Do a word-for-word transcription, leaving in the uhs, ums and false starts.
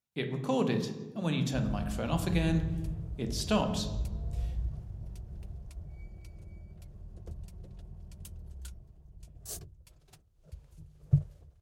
it recorded, and when you turn the microphone off again, it stopped.